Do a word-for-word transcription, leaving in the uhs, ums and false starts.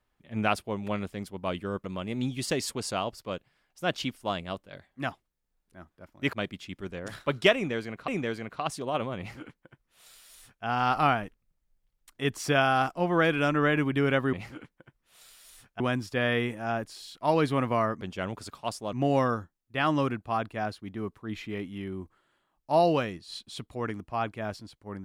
And that's one, one of the things about Europe and money. I mean, you say Swiss Alps, but it's not cheap flying out there. No, no, definitely. It might be cheaper there. But getting there is going to cost you a lot of money. uh, all right. It's uh, overrated, underrated. We do it every Wednesday. Uh, it's always one of our, in general, because it costs a lot more downloaded podcasts. We do appreciate you always supporting the podcast and supporting